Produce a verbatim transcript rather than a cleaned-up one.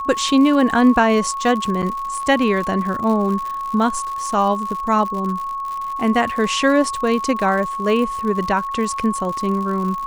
but she knew an unbiased judgment, steadier than her own, must solve the problem, and that her surest way to Garth lay through the doctor's consulting room.